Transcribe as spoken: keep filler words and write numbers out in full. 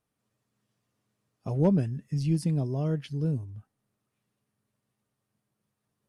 A woman is using a large loom.